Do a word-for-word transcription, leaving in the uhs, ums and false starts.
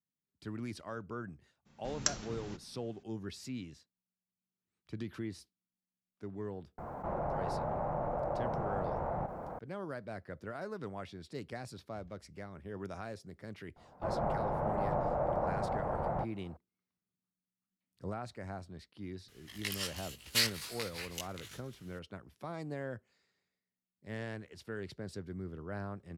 to release our burden. All of that oil was sold overseas to decrease the world pricing temporarily. But now we're right back up there. I live in Washington State. Gas is five bucks a gallon here. We're the highest in the country. Us in California and Alaska are competing. Alaska has an excuse, even though they have a ton of oil, and a lot of it comes from there. It's not refined there, and it's very expensive to move it around. And